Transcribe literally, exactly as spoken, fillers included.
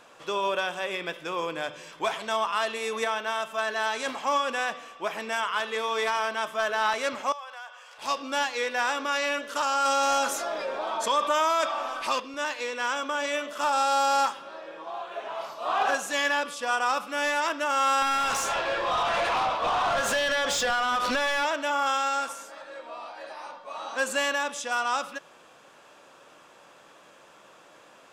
دوره هي مثلونه، واحنا وعلي ويانا فلا يمحونه، واحنا علي ويانا فلا يمحونه، حبنا إلى ما ينقاس صوتك، حبنا إلى ما ينقاح، زينب شرفنا يا ناس، زينب شرفنا يا ناس، زينب شرفنا.